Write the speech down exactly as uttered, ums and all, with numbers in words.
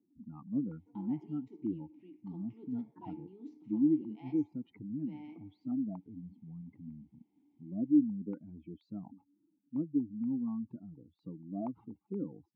Not murder, you must not steal, you must not covet. These and other such commandments are summed up in this one commandment. Love your neighbor as yourself. Love does no wrong to others, so love fulfills